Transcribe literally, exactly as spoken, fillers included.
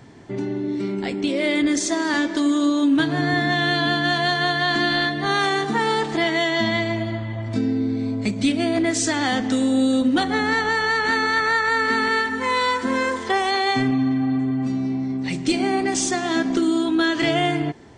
Ahí tienes a tu madre, ahí tienes a tu madre, ahí tienes a tu madre.